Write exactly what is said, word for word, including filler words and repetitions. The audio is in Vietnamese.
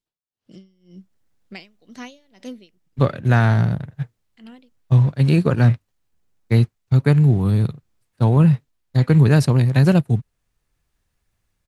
Ừm, mà em cũng thấy á, là cái việc Gọi là anh nói đi. ờ, anh nghĩ gọi là cái thói quen ngủ xấu này, cái thói quen ngủ rất là xấu này đang rất là phổ